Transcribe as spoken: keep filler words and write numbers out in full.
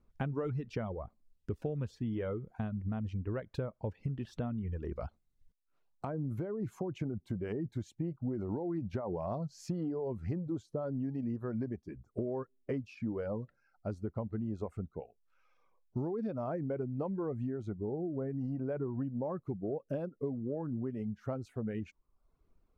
and Rohit Jawa, the former C E O and Managing Director of Hindustan Unilever. I'm very fortunate today to speak with Rohit Jawa, C E O of Hindustan Unilever Limited, or H U L, as the company is often called. Rohit and I met a number of years ago when he led a remarkable and award-winning transformation.